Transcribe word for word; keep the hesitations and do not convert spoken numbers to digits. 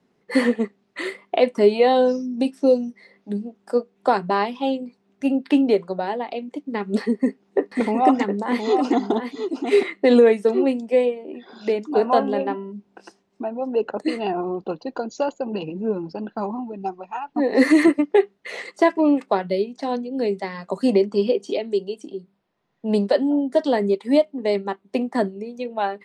Em thấy, ơ, Bích Phương đúng c quả bà ấy hay kinh kinh điển của bà ấy là "Em thích nằm." Đúng Cứ rồi, nằm mãi, đúng cứ rồi. nằm mãi, lười giống mình ghê, đến cuối Mấy tuần môn là Bích nằm. mấy môn Bích có khi nào tổ chức concert xong để cái giường sân khấu không vừa nằm vừa hát không? Chắc quả đấy cho những người già, có khi đến thế hệ chị em mình ấy chị, mình vẫn rất là nhiệt huyết về mặt tinh thần ấy, nhưng mà